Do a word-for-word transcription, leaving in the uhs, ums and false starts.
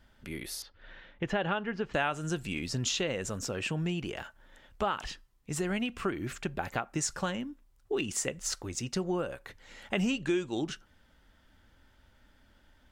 abuse. It's had hundreds of thousands of views and shares on social media. But is there any proof to back up this claim? We set Squizzy to work, and he Googled